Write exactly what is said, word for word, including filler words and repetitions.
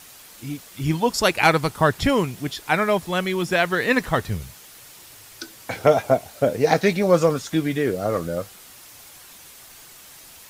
he he looks like out of a cartoon, which I don't know if Lemmy was ever in a cartoon. Yeah, I think he was on the Scooby-Doo. I don't know.